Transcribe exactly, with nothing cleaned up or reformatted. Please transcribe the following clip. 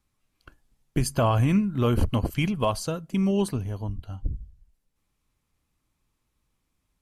Bis dahin läuft noch viel Wasser die Mosel herunter.